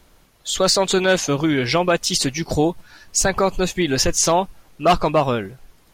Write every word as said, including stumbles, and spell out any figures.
soixante-neuf rue Jean-Baptiste Ducrot, cinquante-neuf mille sept cents Marcq-en-Barœul